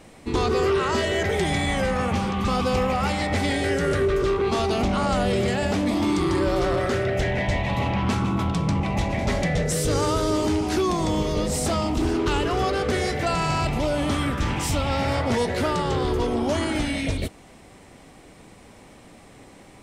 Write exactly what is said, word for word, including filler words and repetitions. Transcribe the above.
Mother, I am here. Mother, I am here. Mother, I am here. Some cool, some I don't wanna be that way. Some will come away.